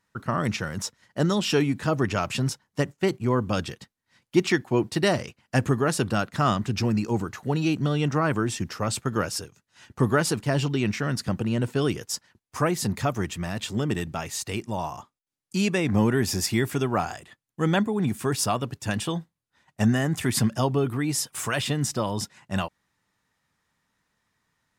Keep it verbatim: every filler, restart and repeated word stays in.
for car insurance, and they'll show you coverage options that fit your budget. Get your quote today at Progressive dot com to join the over twenty-eight million drivers who trust Progressive. Progressive Casualty Insurance Company and Affiliates. Price and coverage match limited by state law. eBay Motors is here for the ride. Remember when you first saw the potential? And then through some elbow grease, fresh installs, and a